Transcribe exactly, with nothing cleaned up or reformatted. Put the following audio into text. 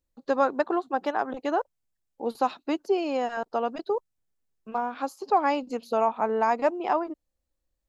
كنت با- باكله في مكان قبل كده، وصاحبتي طلبته، ما حسيته عادي بصراحة. اللي عجبني قوي